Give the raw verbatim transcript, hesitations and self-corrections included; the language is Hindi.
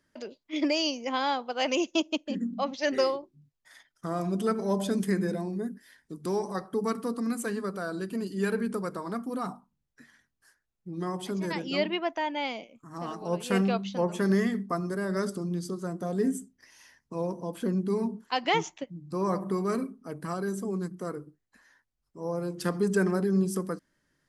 नहीं, हाँ पता नहीं। ऑप्शन दो। हाँ मतलब ऑप्शन दे दे रहा हूँ मैं। दो अक्टूबर तो तुमने सही बताया, लेकिन ईयर भी तो बताओ ना पूरा। मैं ऑप्शन दे अच्छा, देता ईयर भी हूँ। बताना है, हाँ, चलो बोलो ईयर ऑप्शन के ऑप्शन दो। ऑप्शन ए पंद्रह अगस्त उन्नीस सौ सैंतालीस, और ऑप्शन टू अगस्त। दो अक्टूबर अठारह सौ उनहत्तर, और छब्बीस जनवरी उन्नीस सौ पचास।